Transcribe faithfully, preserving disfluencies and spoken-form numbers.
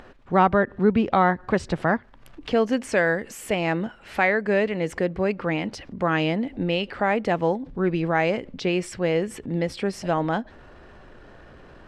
Robert Ruby R. Christopher. Kilted Sir, Sam, Firegood and his good boy Grant, Brian, May Cry Devil, Ruby Riot, Jay Swizz, Mistress Velma,